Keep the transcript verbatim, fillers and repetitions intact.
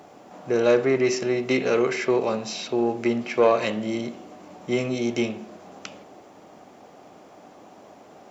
The Library recently did A roadshow on Soo Bin Chua and Ying E Ding